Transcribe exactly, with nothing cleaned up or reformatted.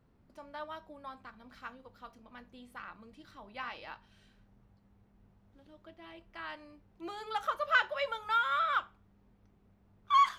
จำได้ว่ากูนอนตักน้ำค้างอยู่กับเขาถึงประมาณตีสามมึงที่เขาใหญ่อะแล้วเราก็ได้กันมึงแล้วเขาจะพากูไปเมืองนอก